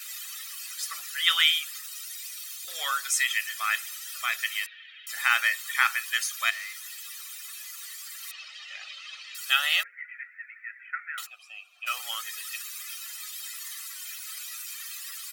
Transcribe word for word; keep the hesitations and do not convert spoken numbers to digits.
just a really poor decision, in my in my opinion, to have it happen this way. Yeah. Now I am kept saying no longer than fifty.